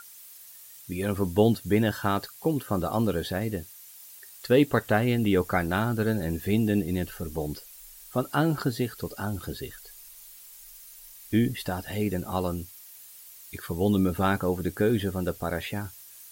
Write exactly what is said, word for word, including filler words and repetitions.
Wie er een verbond binnengaat, komt van de andere zijde. Twee partijen die elkaar naderen en vinden in het verbond, van aangezicht tot aangezicht. U staat heden allen. Ik verwonder me vaak over de keuze van de parasha,